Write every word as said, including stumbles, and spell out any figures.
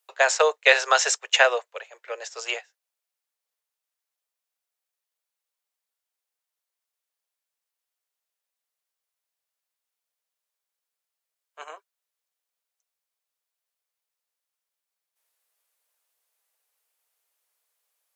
En tu caso, ¿qué es más escuchado, por ejemplo, en estos días? Ujú.